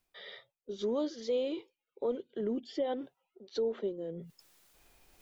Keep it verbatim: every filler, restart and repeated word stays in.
Sursee und Luzern-Zofingen.